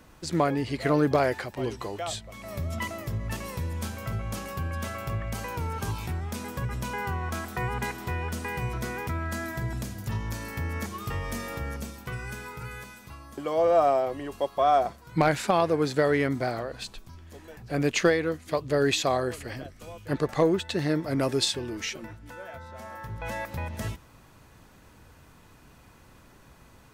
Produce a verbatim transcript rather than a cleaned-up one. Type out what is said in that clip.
his money, he can only buy a couple of goats. My father was very embarrassed, and the trader felt very sorry for him and proposed to him another solution.